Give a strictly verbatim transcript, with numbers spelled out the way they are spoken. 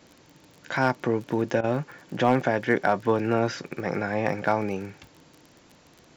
Ka Prabudher John Frederick Adolphus McNair and Gao Ning